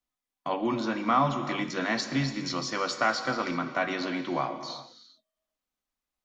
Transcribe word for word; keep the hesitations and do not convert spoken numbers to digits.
Alguns animals utilitzen estris dins les seves tasques alimentàries habituals.